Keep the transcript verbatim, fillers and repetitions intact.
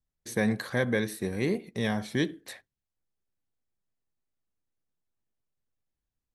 C'est une très belle série. Et ensuite,